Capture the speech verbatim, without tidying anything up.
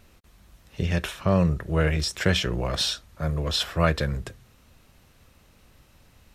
He had found where his treasure was, and was frightened.